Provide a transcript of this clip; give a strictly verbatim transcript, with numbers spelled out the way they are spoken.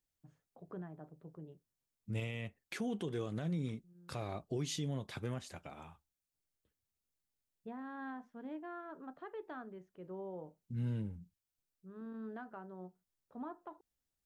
国内だと特に。ねえ、京都では何うん。か美味しいもの食べましたか？いやー、それが、まあ、食べたんですけど、うん。うーん、なんかあの、泊まった